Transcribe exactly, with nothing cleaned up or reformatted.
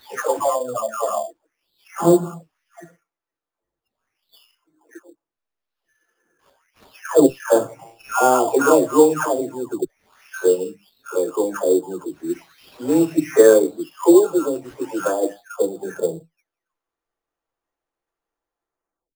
Ah, o Brasil é um país muito grande, é um país muito rico, não se perde todas as dificuldades que estamos enfrentando.